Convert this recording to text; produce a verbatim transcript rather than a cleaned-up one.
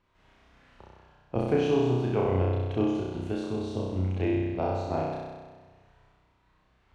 Officials of the government toasted the fiscal sovereignty last night.